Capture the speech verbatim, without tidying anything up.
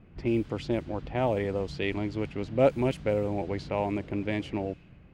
fifteen percent mortality of those seedlings, which was much better than what we saw in the conventional